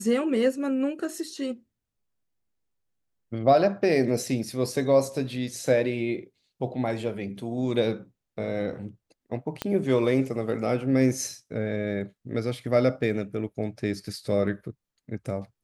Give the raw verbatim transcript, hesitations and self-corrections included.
eu mesma nunca assisti. Vale a pena, assim, se você gosta de série um pouco mais de aventura, é, é um pouquinho violenta, na verdade, mas, é, mas acho que vale a pena pelo contexto histórico e tal.